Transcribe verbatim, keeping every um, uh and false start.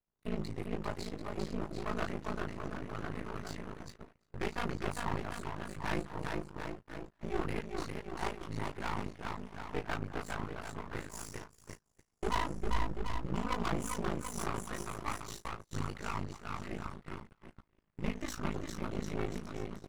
তিনটি থেকে পাচ্ছি বিভিন্ন উপাদানে উপাদানে উপাদানে রয়েছে বেকামিতে পিওরের এক গ্রাম বেকামিতে এবং নিউরোমাইসিন সালফেট পাঁচ মিলিগ্রাম নির্দেশ করে